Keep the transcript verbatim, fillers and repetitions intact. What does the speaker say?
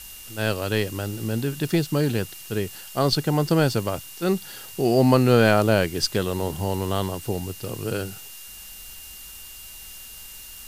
nära det. Men, men det, det finns möjlighet för det. Annars så kan man ta med sig vatten. Och om man nu är allergisk eller någon, har någon annan form av